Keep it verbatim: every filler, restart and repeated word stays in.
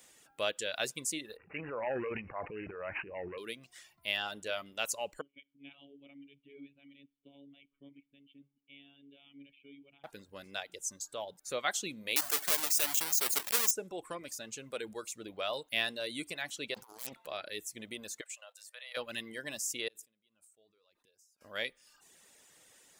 But uh, as you can see, things are all loading properly. They're actually all loading, and um, that's all perfect. Now, what I'm going to do is I'm going to install my Chrome extension, and uh, I'm going to show you what happens when that gets installed. So I've actually made the Chrome extension. So it's a pretty simple Chrome extension, but it works really well. And uh, you can actually get the link, but it's going to be in the description of this video, and then you're going to see it. It's going to be in a folder like this. All right.